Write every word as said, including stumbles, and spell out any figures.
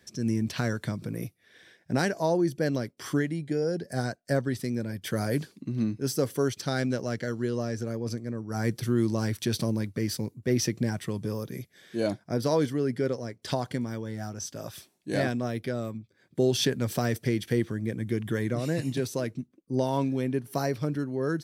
in the entire company. And I'd always been like pretty good at everything that I tried. Mm-hmm. This is the first time that like I realized that I wasn't going to ride through life just on like basic, basic natural ability. Yeah. I was always really good at like talking my way out of stuff. Yeah. And like um, bullshitting a five page paper and getting a good grade on it and just like long winded five hundred words.